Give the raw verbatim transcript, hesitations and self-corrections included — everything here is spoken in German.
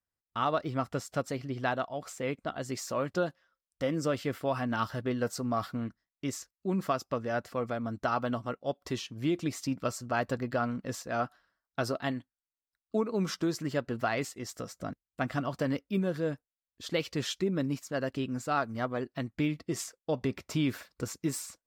Aber ich mache das tatsächlich leider auch seltener, als ich sollte, denn solche Vorher-Nachher-Bilder zu machen, ist unfassbar wertvoll, weil man dabei nochmal optisch wirklich sieht, was weitergegangen ist. Ja. Also ein unumstößlicher Beweis ist das dann. Dann kann auch deine innere schlechte Stimme nichts mehr dagegen sagen, ja, weil ein Bild ist objektiv. Das ist